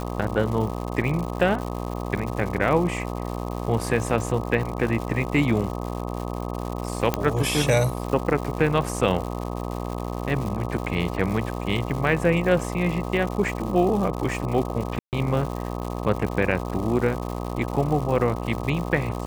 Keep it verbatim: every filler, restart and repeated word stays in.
Tá dando trinta, trinta graus com sensação térmica de trinta e um. Só pra, tu ter, só pra tu ter noção. É muito quente, é muito quente, mas ainda assim a gente acostumou, acostumou com o clima, com a temperatura. E como eu moro aqui bem pertinho